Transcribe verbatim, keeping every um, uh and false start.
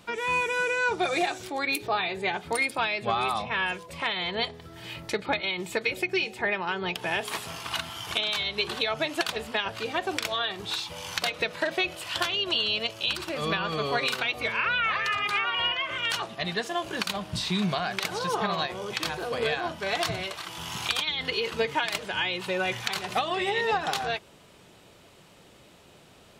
No, no, no, but we have forty flies. Yeah, forty flies. Wow. We each have ten to put in. So basically you turn them on like this. And he opens up his mouth. You have to launch like the perfect timing into his Ooh. mouth before he bites you. Ah! No, no, no. And he doesn't open his mouth too much. No, it's just kind of like halfway. A little yeah. bit. And it, look how his eyes, they like kind of. Oh yeah. Like,